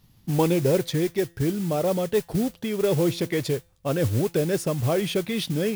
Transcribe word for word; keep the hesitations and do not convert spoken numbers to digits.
મને ડર છે કે ફિલ્મ મારા માટે ખૂબ તીવ્ર હોઈ શકે છે અને હું તેને સંભાળી શકીશ નહીં.